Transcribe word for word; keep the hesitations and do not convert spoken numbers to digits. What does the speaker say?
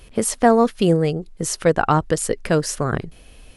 His fellow feeling is for the opposite coastline.